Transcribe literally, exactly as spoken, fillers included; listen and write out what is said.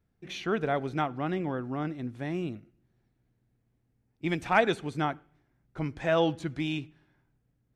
make sure that I was not running or had run in vain. Even Titus was not compelled to be